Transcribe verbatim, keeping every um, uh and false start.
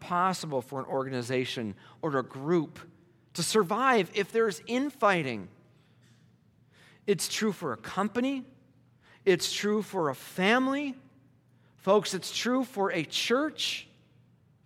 possible for an organization or a group to survive if there's infighting. It's true for a company. It's true for a family. Folks, it's true for a church.